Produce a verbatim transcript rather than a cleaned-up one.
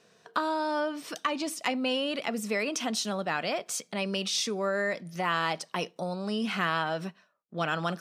Of, I just, I made, I was very intentional about it, and I made sure that I only have one-on-one